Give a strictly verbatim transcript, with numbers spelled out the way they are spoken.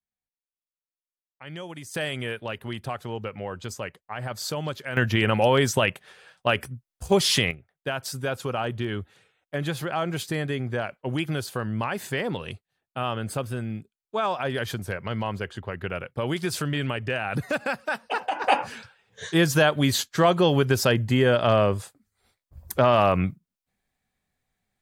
I know what he's saying. It like we talked a little bit more. Just like I have so much energy, and I'm always like, like pushing. That's that's what I do, and just understanding that a weakness for my family, um, and something. Well, I, I shouldn't say it. My mom's actually quite good at it, but a weakness for me and my dad is that we struggle with this idea of, um,